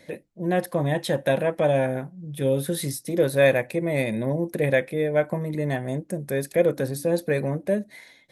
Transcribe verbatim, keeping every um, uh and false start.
una comida chatarra para yo subsistir, o sea, ¿será que me nutre? ¿Será que va con mi lineamiento? Entonces, claro, te haces estas preguntas